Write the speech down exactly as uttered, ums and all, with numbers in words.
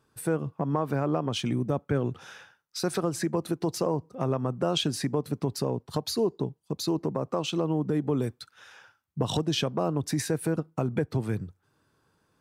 ספר המה והלמה של יהודה פרל, ספר על סיבות ותוצאות, על המדע של סיבות ותוצאות, חפשו אותו, חפשו אותו באתר שלנו, הוא די בולט. בחודש הבא נוציא ספר על בטהובן,